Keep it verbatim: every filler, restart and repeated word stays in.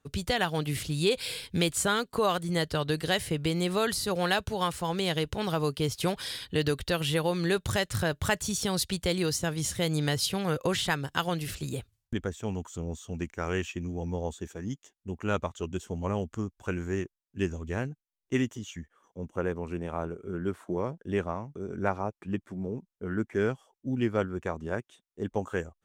L'hôpital a rendu Flier. Médecins, coordinateurs de greffe et bénévoles seront là pour informer et répondre à vos questions. Le docteur Jérôme Leprêtre, praticien hospitalier au service réanimation au CHAM, a rendu Flier. Les patients donc, sont, sont déclarés chez nous en mort encéphalique. Donc là, à partir de ce moment-là, on peut prélever les organes et les tissus. On prélève en général euh, le foie, les reins, euh, la rate, les poumons, euh, le cœur ou les valves cardiaques et le pancréas.